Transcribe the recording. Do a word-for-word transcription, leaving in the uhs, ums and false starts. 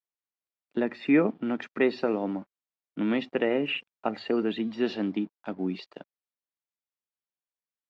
L'acció no expressa l'home, només traeix el seu desig de sentit egoista.